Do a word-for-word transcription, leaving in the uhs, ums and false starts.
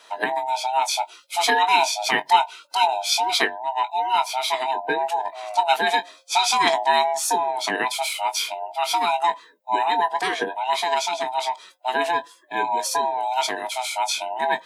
很多人的那些乐器去稍微练习一下，对对你欣赏那个音乐其实很有帮助的。就比方说，其实现在很多人送小孩去学琴，就现在一个我认为不太好的一个社会现象，就是比方说，呃，我送一个小孩去学琴，那么